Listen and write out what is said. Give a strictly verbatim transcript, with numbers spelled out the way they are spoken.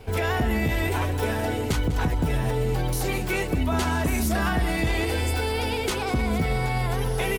Got it, I got it, I got it. She get the body started.